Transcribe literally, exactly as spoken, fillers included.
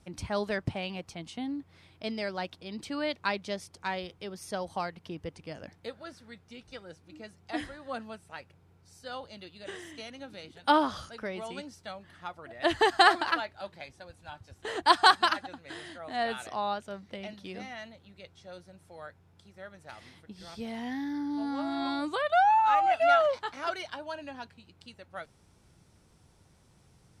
can tell they're paying attention and they're like into it, I just, I, it was so hard to keep it together. It was ridiculous because everyone was like so into it. You got a standing ovation. Oh, like crazy. Rolling Stone covered it. I was like, okay, so it's not just, it's not just me. This girl's That's got it. awesome. Thank and you. And then you get chosen for Keith Urban's album for Drop. Yeah. Hello? I know. I know. Now, how did, I want to know how Keith approached